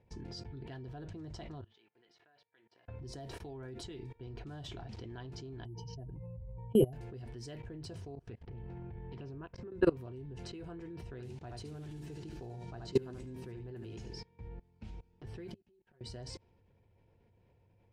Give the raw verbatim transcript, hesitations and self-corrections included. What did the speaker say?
and began developing the technology with its first printer, the Z four oh two, being commercialized in nineteen ninety-seven. Here we have the Z Printer four fifty. It has a maximum build volume of two hundred three by two hundred fifty-four by two hundred three millimeters. The three D process